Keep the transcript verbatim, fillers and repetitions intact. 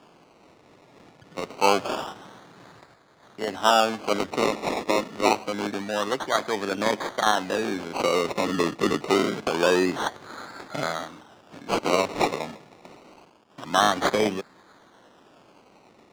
But folks in home for the cook, folks also needing more. It looks like over the next five days or so, it's going to be pretty cool for those. Um, it's also a mine favorite.